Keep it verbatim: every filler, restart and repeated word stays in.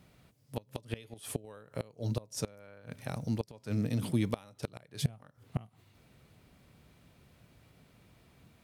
wat, wat regels voor uh, om, dat, uh, ja, om dat wat in, in goede banen te leiden, zeg maar. Ja, ja.